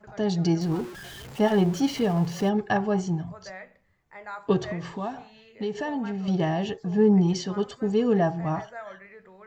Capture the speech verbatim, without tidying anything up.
partage des eaux vers les différentes fermes avoisinantes. Autrefois, les femmes du village venaient se retrouver au lavoir